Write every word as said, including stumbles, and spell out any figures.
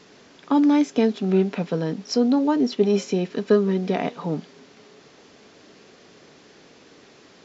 online scams remain prevalent so no one is really safe even when they are at home